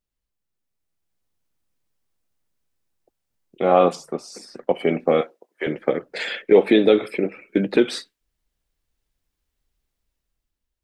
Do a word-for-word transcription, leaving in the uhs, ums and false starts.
Ja, das, das auf jeden Fall. Auf jeden Fall. Ja, vielen Dank für, für die Tipps.